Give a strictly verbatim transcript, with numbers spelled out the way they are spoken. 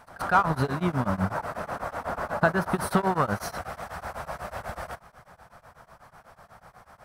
Os carros ali, mano. Cadê as pessoas?